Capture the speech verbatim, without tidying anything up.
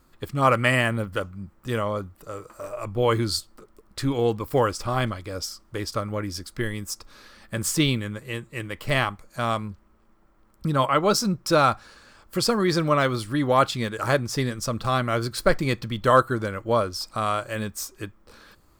if not a man, a, you know, a, a, a boy who's too old before his time, I guess, based on what he's experienced and seen in the, in, in the camp. Um, you know, I wasn't, uh, for some reason, when I was rewatching it, I hadn't seen it in some time. I was expecting it to be darker than it was. Uh, and it's, it,